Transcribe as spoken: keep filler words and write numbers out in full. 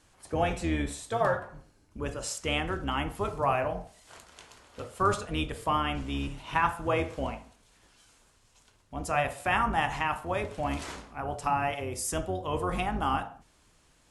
It's going to start with a standard nine foot bridle. But first I need to find the halfway point. Once I have found that halfway point, I will tie a simple overhand knot.